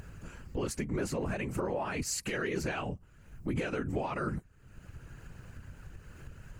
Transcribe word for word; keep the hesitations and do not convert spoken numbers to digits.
Ballistic missile heading for Hawaii. Scary as hell. We gathered water.